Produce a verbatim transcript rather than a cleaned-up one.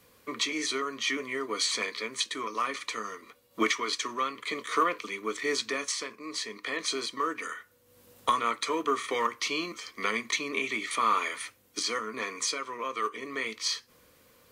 Mgezern Junior was sentenced to a life term, which was to run concurrently with his death sentence in Pence's murder. On October fourteenth, nineteen eighty-five, Zern and several other inmates